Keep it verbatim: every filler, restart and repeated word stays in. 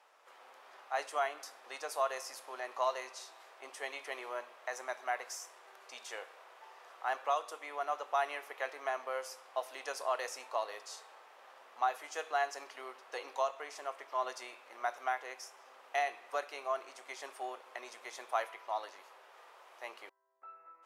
I joined Lita Swart S C School and College in twenty twenty-one as a mathematics teacher. I am proud to be one of the pioneer faculty members of Lita Swart S C College. My future plans include the incorporation of technology in mathematics and working on Education four and Education five technology. Thank you.